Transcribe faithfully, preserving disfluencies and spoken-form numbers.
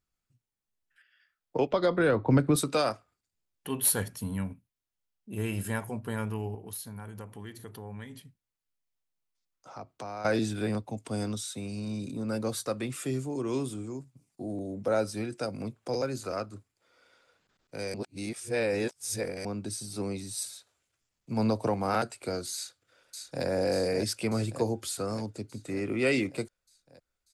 Opa, Gabriel, como é que você tá? Tudo certinho. E aí, vem acompanhando o o cenário da política atualmente? Rapaz, venho acompanhando sim, e o negócio tá bem fervoroso, viu? O Brasil ele tá muito polarizado. É, e é, é uma decisões monocromáticas, é, esquemas de corrupção o tempo inteiro. E aí, o que é que...